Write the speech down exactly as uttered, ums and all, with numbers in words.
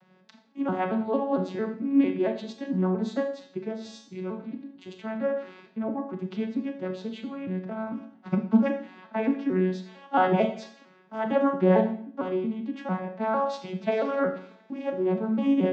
you know, having little ones here, maybe I just didn't notice it because, you know, just trying to, you know, work with the kids and get them situated. Um, but I am curious. Uh, Nate, uh, never been, but you need to try it out. Steve Taylor, we have never made it.